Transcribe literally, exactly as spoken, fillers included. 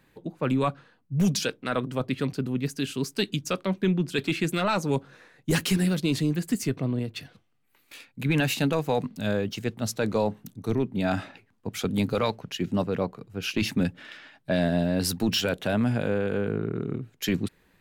uchwaliła budżet na rok dwa tysiące dwudziesty szósty i co tam w tym budżecie się znalazło? Jakie najważniejsze inwestycje planujecie? Gmina Śniadowo dziewiętnastego grudnia poprzedniego roku, czyli w nowy rok, wyszliśmy z budżetem, czyli